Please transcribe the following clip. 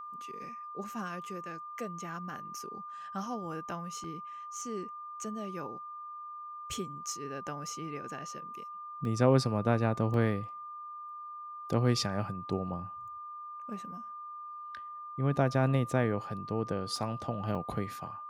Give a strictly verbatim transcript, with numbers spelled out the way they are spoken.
觉，我反而觉得更加满足。然后我的东西是真的有品质的东西留在身边。你知道为什么大家都会都会想要很多吗？为什么？因为大家内在有很多的伤痛还有匮乏，